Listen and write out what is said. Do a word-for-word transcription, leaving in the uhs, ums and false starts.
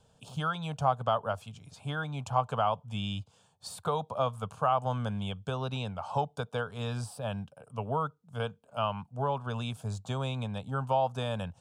hearing you talk about refugees, hearing you talk about the scope of the problem and the ability and the hope that there is and the work that um, World Relief is doing and that you're involved in, and